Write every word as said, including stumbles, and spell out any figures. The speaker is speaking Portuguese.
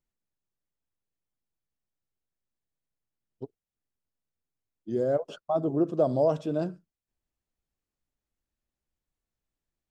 E é o chamado grupo da morte, né?